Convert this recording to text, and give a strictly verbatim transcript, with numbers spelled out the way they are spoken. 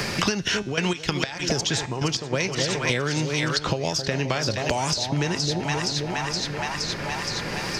When we come back, it's just moments away. Aaron Williams Kowal standing by, the Boss Minute.